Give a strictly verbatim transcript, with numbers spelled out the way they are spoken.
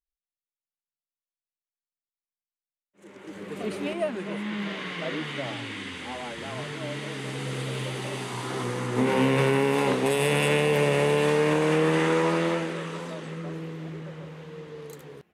Ty śmiejemy się. Dawaj, dawaj.